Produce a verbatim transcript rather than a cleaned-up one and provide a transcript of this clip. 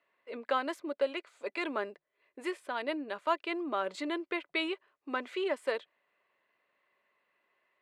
امکانس متعلق فکر مند ز سانین نفع کین مارجنن پیٹھ پیٚیہ منفی اثر۔